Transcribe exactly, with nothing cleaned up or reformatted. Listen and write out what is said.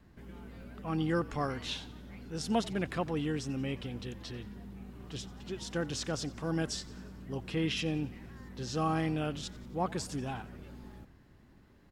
on your part, this must have been a couple of years in the making to, to just to start discussing permits, location, design. Uh, just walk us through that.